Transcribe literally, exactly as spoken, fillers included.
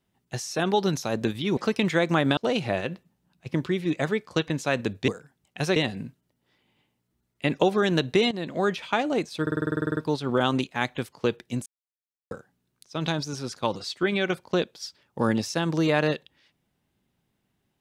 Assembled inside the viewer. Click and drag my mouse playhead. I can preview every clip inside the bin as I bin. And over in the bin, an orange highlight circles around the active clip inside. Sometimes this is called a string out of clips or an assembly edit.